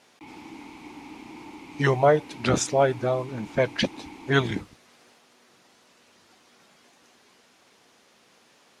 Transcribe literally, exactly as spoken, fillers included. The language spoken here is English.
You might just lie down and fetch it, will you?